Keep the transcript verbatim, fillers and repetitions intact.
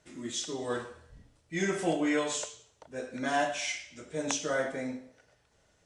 restored. Beautiful wheels that match the pinstriping.